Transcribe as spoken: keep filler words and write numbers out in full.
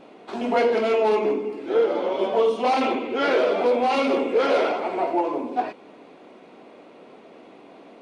Igbo ekele m unu. Igbo zụanụ. Igbo mụanụ. Amakwa ọnụ.